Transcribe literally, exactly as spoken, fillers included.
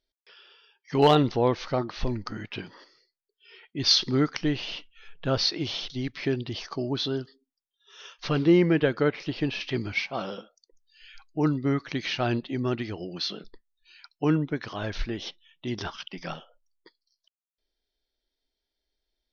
Johann Wolfgang von Goethe. Ist's möglich, dass ich, Liebchen, dich kose, vernehme der göttlichen Stimme Schall? Unmöglich scheint immer die Rose, unbegreiflich die Nachtigall.